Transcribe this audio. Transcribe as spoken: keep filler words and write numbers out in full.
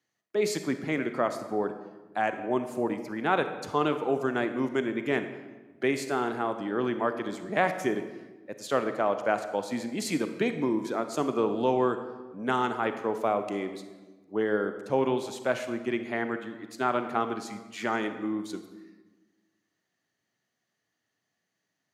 Basically painted across the board at one forty-three. Not a ton of overnight movement, and again, based on how the early market has reacted at the start of the college basketball season, you see the big moves on some of the lower, non-high profile games where totals, especially getting hammered. It's not uncommon to see giant moves of